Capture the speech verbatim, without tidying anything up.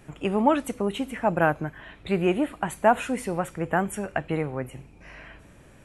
и вы можете получить их обратно, предъявив оставшуюся у вас квитанцию о переводе.